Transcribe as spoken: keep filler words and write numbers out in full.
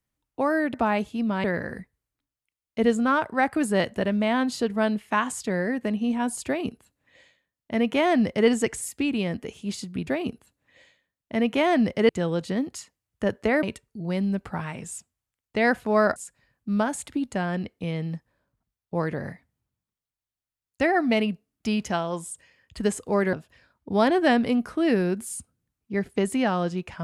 Ordered by he mightier. It is not requisite that a man should run faster than he has strength. And again, it is expedient that he should be strength. And again, it is diligent that there might win the prize. Therefore, must be done in order. There are many details to this order. One of them includes your physiology